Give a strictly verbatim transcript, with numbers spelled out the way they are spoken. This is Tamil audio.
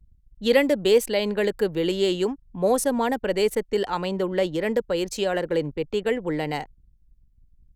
இரண்டு பேஸ்லைன்களுக்கு வெளியேயும் மோசமான பிரதேசத்தில் அமைந்துள்ள இரண்டு பயிற்சியாளர்களின் பெட்டிகள் உள்ளன.